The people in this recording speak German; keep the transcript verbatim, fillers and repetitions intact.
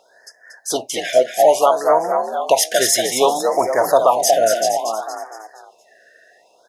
sind die Hauptversammlung, das Präsidium und der Verbandsrat.